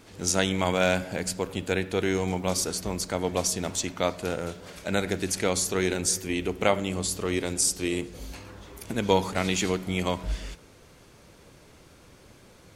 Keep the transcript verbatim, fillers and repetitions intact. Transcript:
zajímavé exportní teritorium, oblast Estonska v oblasti například energetického strojírenství, dopravního strojírenství nebo ochrany životního